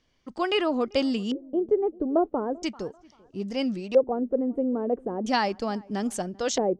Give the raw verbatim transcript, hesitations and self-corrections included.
ಉಳ್ಕೊಂಡಿರೋ ಹೋಟೆಲ್ಲಿ internet ತುಂಬಾ fast ಇತ್ತು. ಇದ್ರಿಂದ ವಿಡಿಯೋ ಕಾನ್ಫರೆನ್ಸಿಂಗ್ ಮಾಡಕ್ ಸಾಧ್ಯ ಆಯ್ತು ಅಂತ ನಂಗ್ ಸಂತೋಷ ಆಯ್ತು.